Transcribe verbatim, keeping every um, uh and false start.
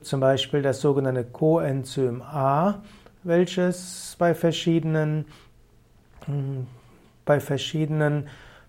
zum Beispiel das sogenannte Coenzym A, welches bei verschiedenen, bei verschiedenen